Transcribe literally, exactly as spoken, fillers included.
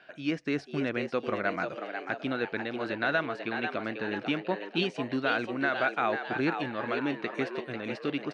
Y este es un evento programado. Aquí no dependemos de nada más que únicamente del tiempo y sin duda alguna va a ocurrir, y normalmente esto en el histórico